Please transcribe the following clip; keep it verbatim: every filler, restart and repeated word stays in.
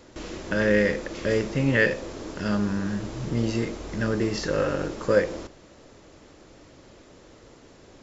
I I think that um music nowadays are quite